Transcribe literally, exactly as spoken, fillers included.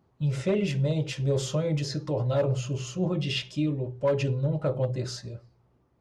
Infelizmente, meu sonho de se tornar um sussurro de esquilo pode nunca acontecer.